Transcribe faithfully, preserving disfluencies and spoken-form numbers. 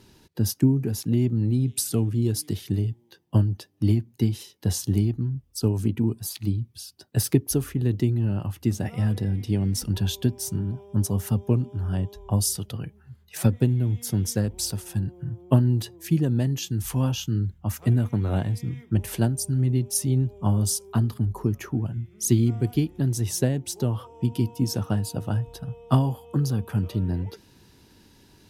dass du das Leben liebst, so wie es dich lebt. Und lebt dich das Leben, so wie du es liebst? Es gibt so viele Dinge auf dieser Erde, die uns unterstützen, unsere Verbundenheit auszudrücken, die Verbindung zu uns selbst zu finden. Und viele Menschen forschen auf inneren Reisen mit Pflanzenmedizin aus anderen Kulturen. Sie begegnen sich selbst, doch wie geht diese Reise weiter? Auch unser Kontinent